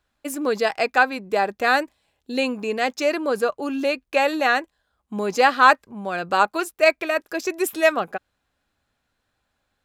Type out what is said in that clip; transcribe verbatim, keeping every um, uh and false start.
आयज म्हज्या एका विद्यार्थ्यान लिंक्डइनाचेर म्हजो उल्लेख केल्ल्यान म्हजे हात मळबाकूच तेंकल्यात कशें दिसलें म्हाका.